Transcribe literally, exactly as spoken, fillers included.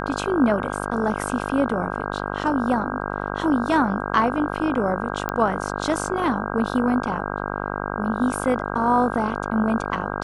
Did you notice, Alexei Fyodorovich, how young, how young Ivan Fyodorovich was just now when he went out, when he said all that and went out?